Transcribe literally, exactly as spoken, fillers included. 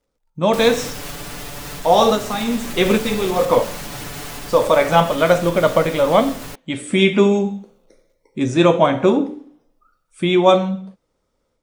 Notice all the signs, everything will work out. So for example, let us look at a particular one. If phi two is zero point two, phi one